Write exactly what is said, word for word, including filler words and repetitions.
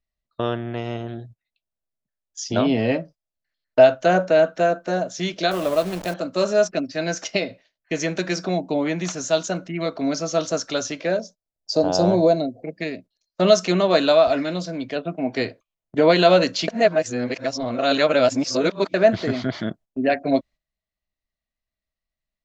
Con el Sí, ¿no? ¿eh? Ta, ta, ta, ta, ta. Sí, claro, la verdad me encantan todas esas canciones que que siento que es como como bien dices, salsa antigua, como esas salsas clásicas, son son muy Ah, buenas. Creo que son las que uno bailaba, al menos en mi caso, como que yo bailaba de chico, ya como